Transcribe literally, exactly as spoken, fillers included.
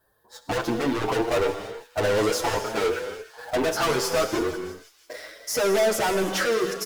watching video called Puddle, and I was a small kid. And that's how I started. So Rose, I'm intrigued.